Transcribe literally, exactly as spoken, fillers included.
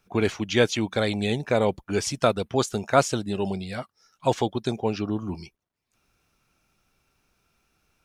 cu refugiații ucraineni care au găsit adăpost în casele din România au făcut în conjurul lumii.